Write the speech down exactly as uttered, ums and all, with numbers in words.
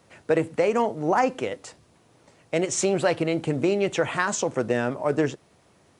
But if they don't like it, and it seems like an inconvenience or hassle for them, or there's